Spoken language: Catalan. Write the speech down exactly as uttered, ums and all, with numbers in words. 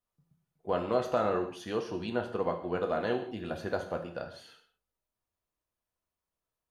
Quan no està en erupció sovint es troba cobert de neu i glaceres petites.